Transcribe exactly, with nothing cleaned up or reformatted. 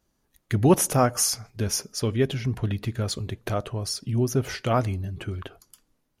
Geburtstags des sowjetischen Politikers und Diktators Josef Stalin enthüllt.